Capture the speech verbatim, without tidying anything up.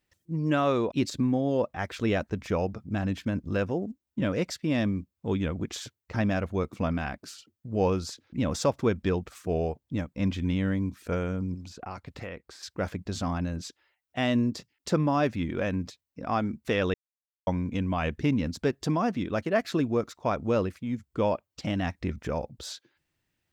No, it's more actually at the job management level. You know, X P M, or, you know, which came out of Workflow Max, was, you know, a software built for, you know, engineering firms, architects, graphic designers. And to my view, and I'm fairly wrong in my opinions, but to my view, like, it actually works quite well if you've got ten active jobs.